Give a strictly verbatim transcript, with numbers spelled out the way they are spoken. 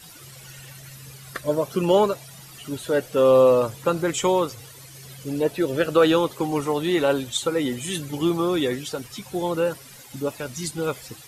Au revoir tout le monde. Je vous souhaite euh, plein de belles choses. Une nature verdoyante comme aujourd'hui. Là, le soleil est juste brumeux. Il y a juste un petit courant d'air. Il doit faire dix-neuf.